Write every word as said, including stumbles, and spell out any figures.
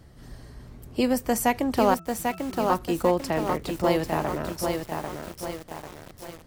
He was the second to last lucky goaltender to play without a mouse.